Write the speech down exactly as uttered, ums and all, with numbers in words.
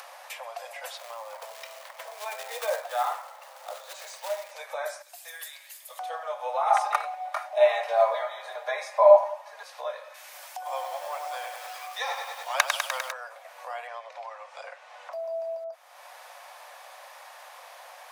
With interest in my life. I'm glad to hear that, John. I was just explaining to the class the theory of terminal velocity, and uh, we were using a baseball to display it. Oh, uh, one more thing. Yeah. Why is Fredberg writing on the board over there?